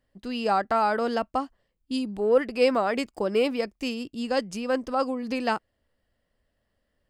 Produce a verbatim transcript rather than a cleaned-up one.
ನಾನಂತೂ ಈ ಆಟ ಆಡೋಲ್ಲಪ್ಪ. ಈ ಬೋರ್ಡ್ ಗೇಮ್ ಆಡಿದ್ ಕೊನೇ ವ್ಯಕ್ತಿ ಈಗ ಜೀವಂತ್ವಾಗ್ ಉಳ್ದಿಲ್ಲ.